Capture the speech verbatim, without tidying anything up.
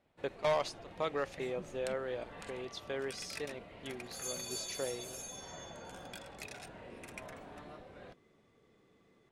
The karst topography of the area creates very scenic views along this trail.